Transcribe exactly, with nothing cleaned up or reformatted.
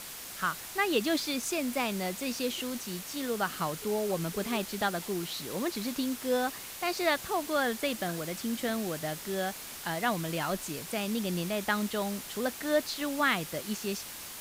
好，那也就是现在呢，这些书籍记录了好多我们不太知道的故事，我们只是听歌，但是呢，透过这本《我的青春我的歌》，呃，让我们了解在那个年代当中，除了歌之外的一些